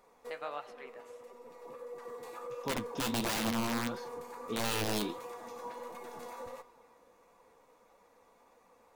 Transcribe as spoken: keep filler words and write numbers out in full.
de papas fritas. Porque, digamos, eh,